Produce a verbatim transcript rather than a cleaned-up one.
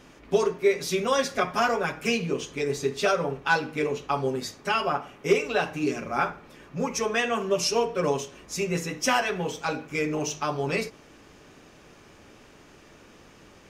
Porque si no escaparon aquellos que desecharon al que los amonestaba en la tierra, mucho menos nosotros si desecháremos al que nos amonesta.